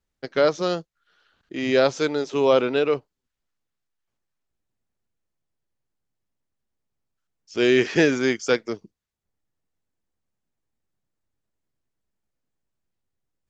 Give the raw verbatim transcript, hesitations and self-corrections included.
la casa y hacen en su arenero. Sí, sí, exacto.